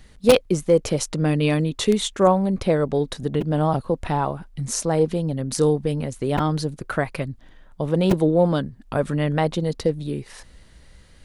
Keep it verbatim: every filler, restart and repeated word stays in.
Yet is their testimony only too strong and terrible to the demoniacal power, enslaving and absorbing as the arms of the kraken, of an evil woman over an imaginative youth.